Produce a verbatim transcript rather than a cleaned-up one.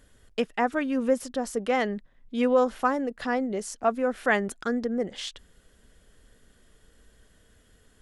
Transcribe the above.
If ever you visit us again, you will find the kindness of your friends undiminished.